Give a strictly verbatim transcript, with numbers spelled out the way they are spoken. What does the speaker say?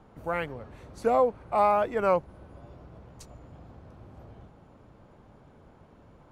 Wrangler. So, uh, you know,